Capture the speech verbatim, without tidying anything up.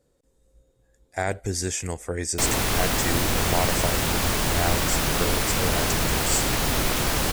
Adpositional phrases can add to or modify nouns, verbs, or adjectives.